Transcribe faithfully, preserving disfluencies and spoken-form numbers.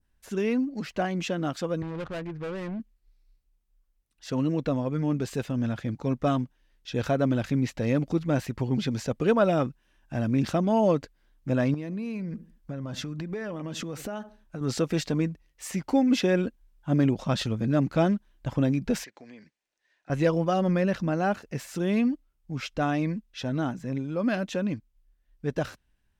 עשרים ושתיים שנה. עכשיו אני הולך להגיד דברים שאומרים אותם הרבה מאוד בספר מלכים. כל פעם שאחד המלכים מסתיים, חוץ מהסיפורים שמספרים עליו, על המלחמות ועל העניינים, ועל מה שהוא דיבר ועל מה שהוא עשה, אז בסוף יש תמיד סיכום של המלוכה שלו. וגם כאן אנחנו נגיד את הסיכומים. אז ירבעם המלך מלך עשרים ושתיים שנה. זה לא מעט שנים. ותח...